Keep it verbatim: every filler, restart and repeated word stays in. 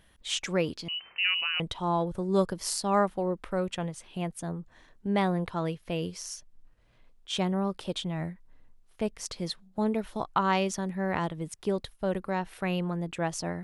straight and tall, with a look of sorrowful reproach on his handsome, melancholy face. General Kitchener fixed his wonderful eyes on her out of his gilt photograph frame on the dresser.